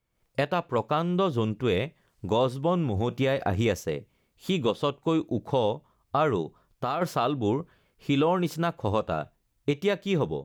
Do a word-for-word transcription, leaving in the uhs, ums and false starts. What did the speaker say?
এটা প্ৰকাণ্ড জন্তুৱে গছ-বন মহতিয়াই আহি আছে, সি গছতকৈ ওখ আৰু তাৰ ছালবোৰ শিলৰ নিচিনা খহটা, এতিয়া কি হ'ব?